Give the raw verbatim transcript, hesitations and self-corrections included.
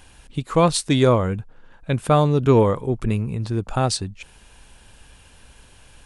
He crossed the yard and found the door opening into the passage.